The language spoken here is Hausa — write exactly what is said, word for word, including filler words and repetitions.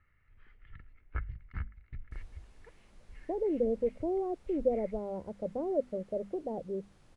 Gwadin da ya fi kowa cin jarabawa aka ba wa kyautar kuɗaɗe.